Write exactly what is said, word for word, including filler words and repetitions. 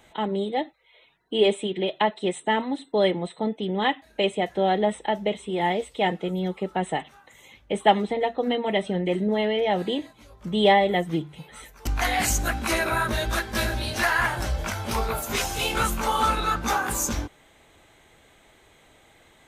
amiga y decirle, aquí estamos, podemos continuar pese a todas las adversidades que han tenido que pasar. Estamos en la conmemoración del nueve de abril, Día de las Víctimas. Esta guerra debe terminar, por las víctimas, por la paz.